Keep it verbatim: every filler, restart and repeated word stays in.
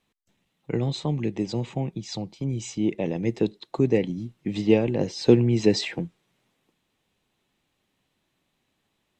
L'ensemble des enfants y sont initiés à la méthode Kodaly via la solmisation.